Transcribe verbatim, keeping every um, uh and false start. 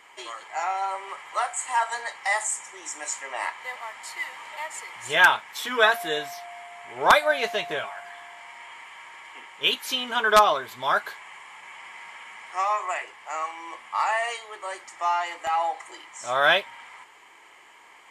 Um, let's have an S, please, Mister Matt. There are two S's. Yeah, two S's. Right where you think they are. eighteen hundred dollars, Mark. Alright, um, I would like to buy a vowel, please. Alright.